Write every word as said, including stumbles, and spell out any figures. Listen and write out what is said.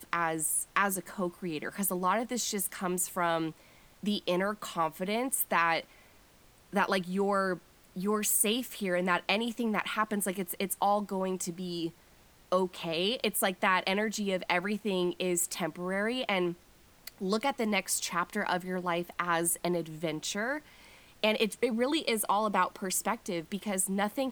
as as a co-creator, because a lot of this just comes from the inner confidence that that like you're you're safe here, and that anything that happens, like it's it's all going to be okay. It's like that energy of everything is temporary, and look at the next chapter of your life as an adventure. And it it really is all about perspective, because nothing